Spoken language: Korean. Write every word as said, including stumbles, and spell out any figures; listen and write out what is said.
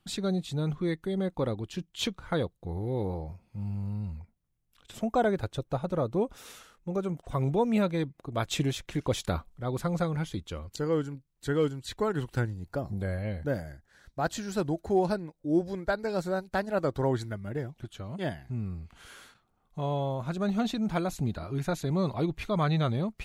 시간이 지난 후에 꿰맬 거라고 추측하였고 음, 손가락이 다쳤다 하더라도 뭔가 좀 광범위하게 그 마취를 시킬 것이다 라고 상상을 할 수 있죠. 제가 요즘 제가 요즘 치과를 계속 다니니까 네, 네. 마취 주사 놓고 한 오 분 딴 데 가서 딴일하다 돌아오신단 말이에요. 그렇죠. 예. 음. 어, 하지만 현실은 달랐습니다. 의사쌤은 아이고 피가 많이 나네요.